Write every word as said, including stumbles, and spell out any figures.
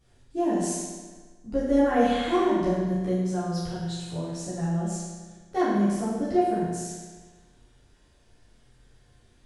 "Yes, but then I had done the things I was punished for," said Alice. "That makes all the difference."